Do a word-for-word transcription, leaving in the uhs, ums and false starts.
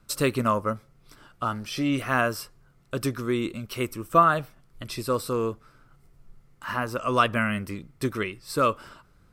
taken over. Um, she has a degree in K through five, and she's also has a librarian de- degree. So